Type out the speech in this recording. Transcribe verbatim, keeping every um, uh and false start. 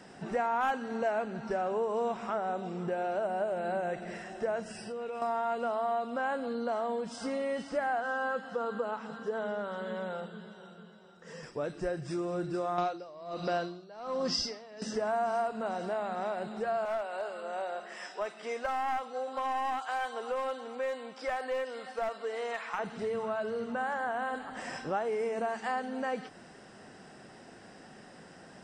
تعلمته حمدك تسر على من لو شئت فضحته وتجود على من لو شئت منعته وكلاهما أهل منك للفضيحة والمنع غير أنك